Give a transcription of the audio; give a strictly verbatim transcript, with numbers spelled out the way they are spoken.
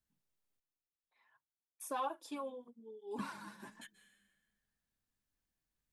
Só que o